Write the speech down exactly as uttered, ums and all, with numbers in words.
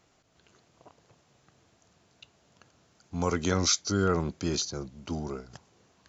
моргенштерн песня дура